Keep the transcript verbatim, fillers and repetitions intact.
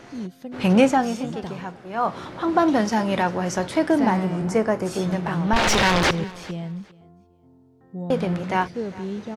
백내장이 생기게 하고요. 황반변상이라고 해서 최근 많이 문제가 되고 있는 망막질환이 됩니다.